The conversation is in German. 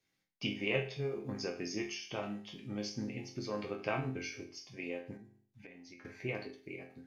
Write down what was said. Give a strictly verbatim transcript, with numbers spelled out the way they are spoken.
Die Werte, unser Besitzstand müssen insbesondere dann beschützt werden, wenn sie gefährdet werden.